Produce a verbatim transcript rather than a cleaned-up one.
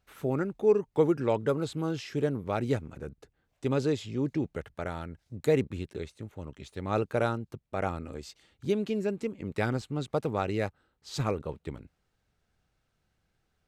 فونن کوٚر covid lock downs منٛز شُرٮ۪ن واریاہ مدد تِم حظ ٲسۍ یوٗٹیوٗب پٮ۪ٹھ پران گرِ بِہِتھ ٲسۍ تِم فونُک استعمال کران تہٕ پران ٲسۍ ییٚمہِ کِنۍ زن تِم امتحانس منٛز پتہٕ واریاہ سہل گوٚو تِمن